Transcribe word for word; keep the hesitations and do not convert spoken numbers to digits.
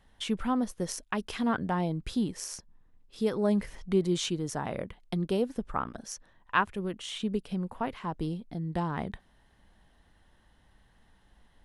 She promised this, "I cannot die in peace." He at length did as she desired, and gave the promise, after which she became quite happy and died.